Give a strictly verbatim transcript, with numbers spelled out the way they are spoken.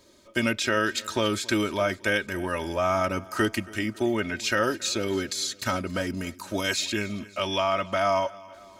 in a church close to it like that, there were a lot of crooked people in the church, so it's kind of made me question a lot about